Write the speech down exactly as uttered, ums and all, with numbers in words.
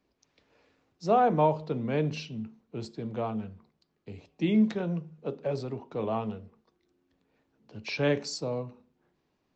Zij mochten Menschen aus dem Gangen. Ich denken, et es er auch gelangen. Das Schicksal